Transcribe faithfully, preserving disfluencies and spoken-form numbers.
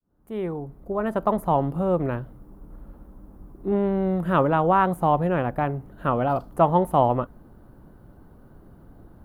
จิ๋วกูว่าน่าจะต้องซ้อมเพิ่มนะอืมหาเวลาว่างซ้อมให้หน่อยละกันหาเวลาแบบจองห้องซ้อมอะ